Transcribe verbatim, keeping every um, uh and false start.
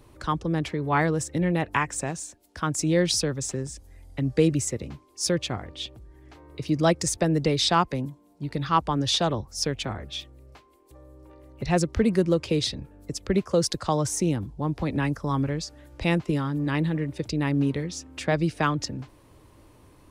complimentary wireless internet access, concierge services, and babysitting, surcharge. If you'd like to spend the day shopping, you can hop on the shuttle, surcharge. It has a pretty good location. It's pretty close to Colosseum, one point nine kilometers, Pantheon, nine hundred fifty-nine meters, Trevi Fountain,